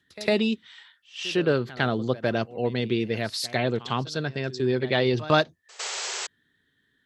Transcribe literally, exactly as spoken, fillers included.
Teddy. Should have kind of looked that up, or maybe they have Skylar Thompson. I think that's who the other guy is, but